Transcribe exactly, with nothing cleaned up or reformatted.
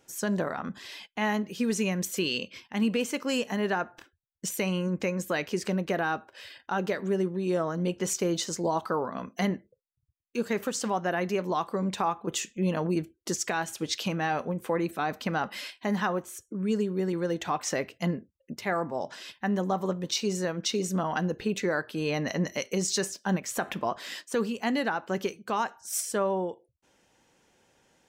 Sundaram, and he was the M C, and he basically ended up saying things like he's going to get up, uh, get really real, and make the stage his locker room. And okay, first of all, that idea of locker room talk, which, you know, we've discussed, which came out when forty-five came up, and how it's really, really, really toxic and terrible, and the level of machismo, machismo and the patriarchy, and, and is just unacceptable. So he ended up like, it got so